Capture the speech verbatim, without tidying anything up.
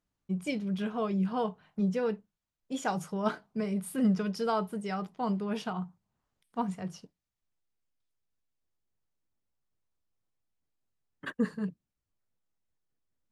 你记住之后，以后你就一小撮，每一次你就知道自己要放多少，放下去。